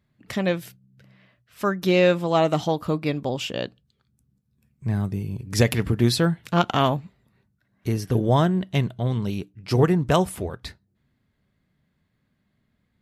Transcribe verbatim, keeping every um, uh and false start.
kind of forgive a lot of the Hulk Hogan bullshit. Now, the executive producer uh-oh is the one and only Jordan Belfort.